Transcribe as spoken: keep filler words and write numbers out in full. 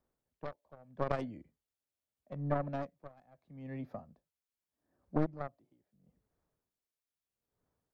dot com dot a u and nominate via our community fund. We'd love to hear from you.